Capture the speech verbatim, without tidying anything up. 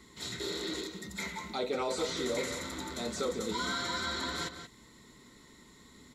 I can also shield, and so can he.